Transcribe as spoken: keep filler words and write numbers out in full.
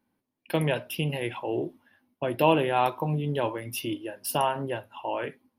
今日天氣好，維多利亞公園游泳池人山人海